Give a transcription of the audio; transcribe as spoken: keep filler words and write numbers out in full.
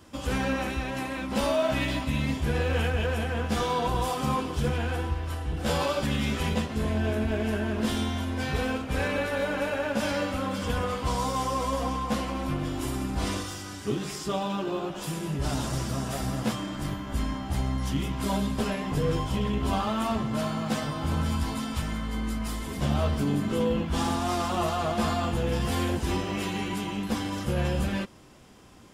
Lui solo ci ama, ci comprende, ci guarda, da tutto il male esiste.